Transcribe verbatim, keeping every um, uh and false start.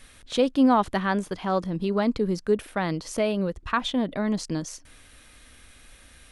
Shaking off the hands that held him, he went to his good friend, saying with passionate earnestness,